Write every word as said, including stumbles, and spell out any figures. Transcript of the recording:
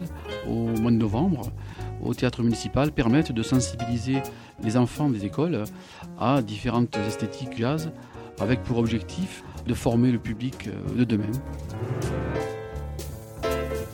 au mois de novembre au théâtre municipal permettent de sensibiliser les enfants des écoles à différentes esthétiques jazz avec pour objectif de former le public de demain.